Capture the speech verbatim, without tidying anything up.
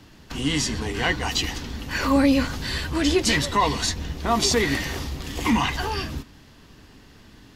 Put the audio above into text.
Easy, lady. I got you. Who are you? What are you doing? Name's Carlos, and I'm saving you. Come on.